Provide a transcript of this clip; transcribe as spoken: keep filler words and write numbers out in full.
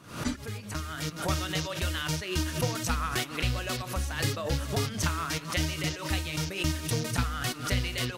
Three times, cuando nuevo yo nací. Four times, gringo loco for salvo. One time, Teddy de Luca y en mí. Two times, Teddy de Luca.